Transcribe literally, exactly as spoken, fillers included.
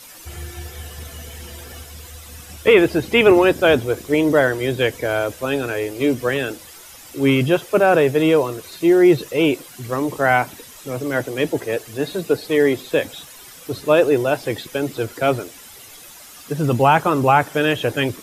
Hey, this is Stephen Whitesides with Greenbrier Music, uh, playing on a new brand. We just put out a video on the Series eight Drumcraft North American Maple Kit. This is the Series six, the slightly less expensive cousin. This is a black on black finish. I think